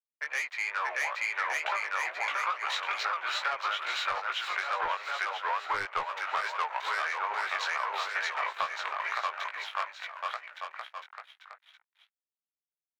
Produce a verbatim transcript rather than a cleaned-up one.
In eighteen oh one, Masters established himself as Fitzron, Fitzron, where Doctor West, Doctor West, his house, his house, his house, his house, his house, his house.